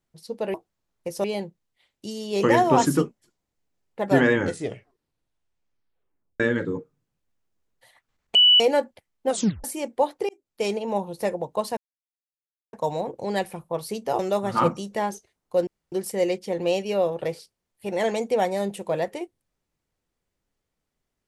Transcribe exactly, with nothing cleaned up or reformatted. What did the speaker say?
súper, eso bien. Y Porque helado tú sí así, tú... Dime, perdón, dime, decime. dime tú. Eh, no, no, así de postre tenemos, o sea, como cosa común, un alfajorcito con dos Ajá. galletitas con dulce de leche al medio, res- generalmente bañado en chocolate.